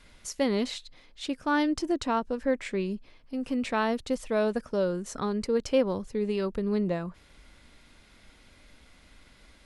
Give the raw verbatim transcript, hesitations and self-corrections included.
Finished, she climbed to the top of her tree and contrived to throw the clothes onto a table through the open window.